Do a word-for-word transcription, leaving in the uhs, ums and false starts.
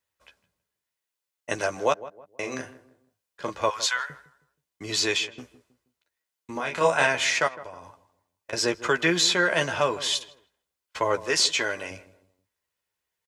And I'm welcoming composer, musician, Michael Ash Sharbaugh as a producer and host for this journey